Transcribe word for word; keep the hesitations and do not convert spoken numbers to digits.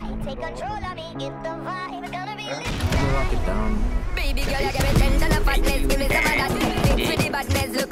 Take control of me, get the vibe, it's gonna be lit. Rock it down. Baby girl, you give me ten ton of fatness, give me some of that. Pretty badness, look.